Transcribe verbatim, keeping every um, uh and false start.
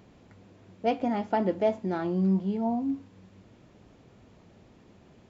where can I find the best Naengmyeon